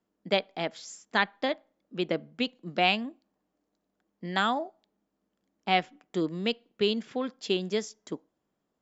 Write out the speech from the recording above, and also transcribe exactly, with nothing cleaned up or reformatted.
that have started with a big bang now have to make painful changes to